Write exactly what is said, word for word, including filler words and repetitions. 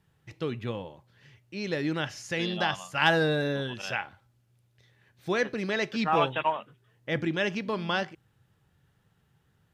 estoy yo. Y le dio una senda sí, no, salsa. No, no, no. Fue el primer equipo, el primer equipo en más